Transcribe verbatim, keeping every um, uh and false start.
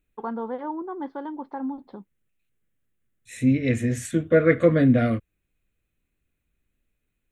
Cuando veo uno me suelen gustar mucho. Sí, ese es súper recomendado.